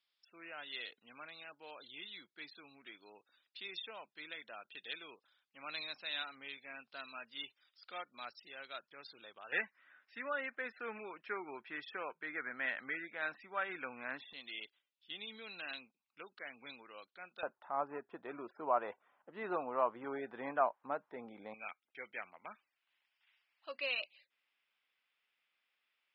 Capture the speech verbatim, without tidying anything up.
အစိုးရရဲ့မြန်မာနိုင်ငံအပေါ်အရေးယူပိတ်ဆို့မှုတွေကိုဖြေလျှော့ပေးလိုက်တာဖြစ်တယ်လို့မြန်မာနိုင်ငံဆိုင်ရာအမေရိကန်သံအမတ်ကြီး Scot Marciel ကပြောဆိုလိုက်ပါတယ်။စီးပွားရေးပိတ်ဆို့မှုအချို့ကိုဖြေလျှော့ပေးခဲ့ပေမဲ့အမေရိကန်စီးပွားရေးလုပ်ငန်းရှင်တွေရင်းနှီးမြှုပ်နှံလုပ်ကိုင်ခွင့်ကိုတော့ကန့်သတ်ထားဆဲဖြစ်တယ်လို့ဆိုပါတယ်။အပြည့်အစုံကိုတော့ ဗွီအိုအေ သတင်းထောက်မသိင်္ဂီလင်းကပြောပြမှာပါ။ဟုတ်ကဲ့